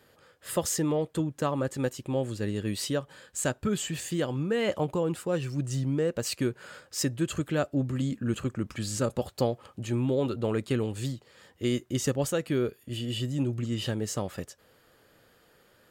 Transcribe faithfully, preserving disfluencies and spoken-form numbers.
forcément, tôt ou tard, mathématiquement, vous allez réussir. Ça peut suffire, mais, encore une fois, je vous dis mais, parce que ces deux trucs-là oublient le truc le plus important du monde dans lequel on vit. Et, et c'est pour ça que j'ai dit n'oubliez jamais ça, en fait.